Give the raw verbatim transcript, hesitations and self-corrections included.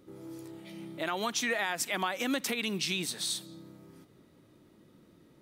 And I want you to ask, am I imitating Jesus?